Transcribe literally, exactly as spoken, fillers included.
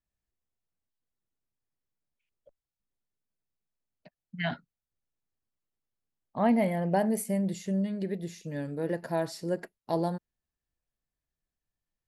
Ya, aynen yani ben de senin düşündüğün gibi düşünüyorum. Böyle karşılık